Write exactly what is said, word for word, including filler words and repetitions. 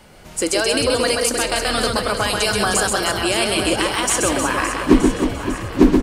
Sejauh ini belum ada kesepakatan untuk memperpanjang masa pengabdiannya di A S Roma.